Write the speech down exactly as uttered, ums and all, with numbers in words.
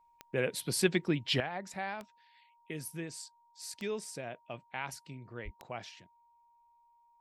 that specifically Jags have is this skill set of asking great questions.